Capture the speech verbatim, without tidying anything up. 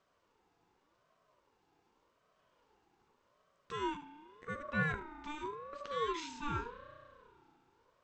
Ты когда ты злишься?